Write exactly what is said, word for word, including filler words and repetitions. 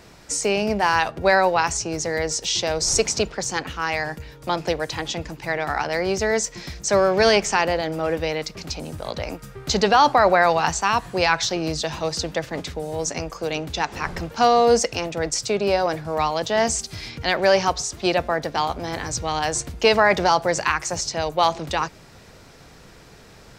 Seeing that Wear O S users show sixty percent higher monthly retention compared to our other users, so we're really excited and motivated to continue building. To develop our Wear O S app, we actually used a host of different tools, including Jetpack Compose, Android Studio, and Horologist, and it really helps speed up our development as well as give our developers access to a wealth of documents